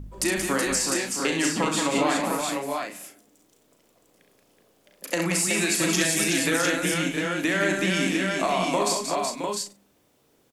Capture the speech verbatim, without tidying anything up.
difference in your personal life. And we see this with Gen Z. They're the, they're the uh, most, most, most